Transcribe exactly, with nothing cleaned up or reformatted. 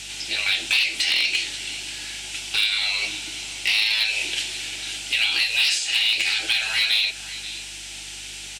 in my big tank. Um, and, you know, in this tank I've been running